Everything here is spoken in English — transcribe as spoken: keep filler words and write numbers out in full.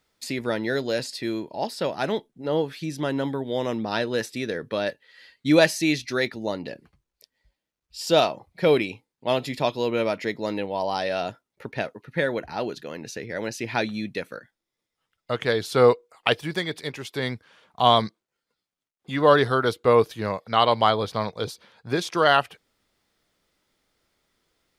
receiver on your list who also, I don't know if he's my number one on my list either, but U S C's Drake London. So, Cody, why don't you talk a little bit about Drake London while I uh, prepare prepare what I was going to say here. I want to see how you differ. Okay, so I do think it's interesting. Um, you already heard us both, you know, not on my list, not on the list. This draft,